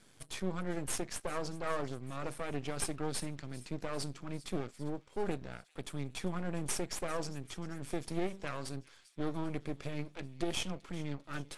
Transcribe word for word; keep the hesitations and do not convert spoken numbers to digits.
two hundred six thousand dollars of modified adjusted gross income in two thousand twenty-two, if you reported that between two hundred six thousand dollars and two hundred fifty-eight thousand dollars, you're going to be paying additional premium on